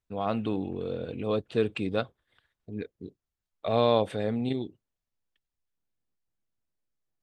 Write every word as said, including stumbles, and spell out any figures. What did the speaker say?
وعنده آه، اللي هو التركي ده. اه فاهمني.